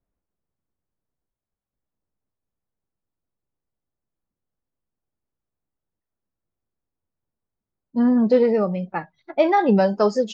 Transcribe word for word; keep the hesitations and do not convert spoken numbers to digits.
嗯，对对对，我明白。哎，那你们都是